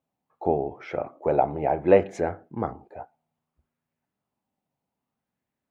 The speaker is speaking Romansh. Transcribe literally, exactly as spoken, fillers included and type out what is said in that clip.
Co scha quell'amiaivlezza manca.